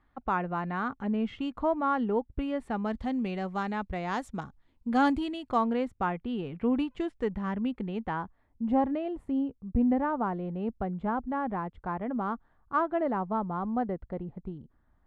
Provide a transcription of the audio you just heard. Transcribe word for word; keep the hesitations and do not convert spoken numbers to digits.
પાડવાના અને શીખોમાં લોકપ્રિય સમર્થન મેળવવાના પ્રયાસમાં ગાંધીની કોંગ્રેસ પાર્ટીએ રૂઢિચુસ્ત ધાર્મિક નેતા જરનૈલ સિંહ ભિંડરાવાલેને પંજાબના રાજકારણમાં આગળ લાવવામાં મદદ કરી હતી.